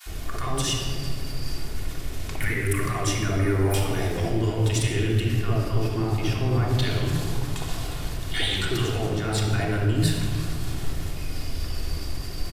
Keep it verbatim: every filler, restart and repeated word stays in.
高知という高知が見るもので混同这些人die dat automatisch online tellen. Ja, je kunt als organisatie bijna niet